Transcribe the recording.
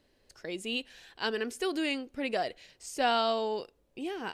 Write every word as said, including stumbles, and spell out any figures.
crazy. Um, and I'm still doing pretty good. So yeah,